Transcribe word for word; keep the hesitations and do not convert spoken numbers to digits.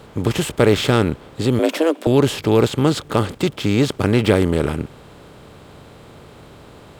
بہٕ چھُس پریشان زِ مےٚ چھُنہٕ پوٗرٕ سٹورس منٛز کانٛہہ تہِ چیز پننہِ جایہِ میلان۔